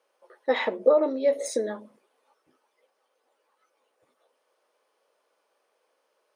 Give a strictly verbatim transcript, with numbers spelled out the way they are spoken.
Aḥebber am yat ssna.